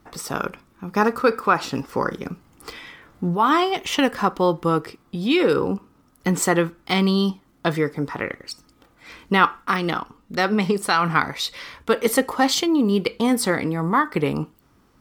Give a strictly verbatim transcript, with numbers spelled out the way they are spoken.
episode, I've got a quick question for you. Why should a couple book you instead of any of your competitors? Now, I know that may sound harsh, but it's a question you need to answer in your marketing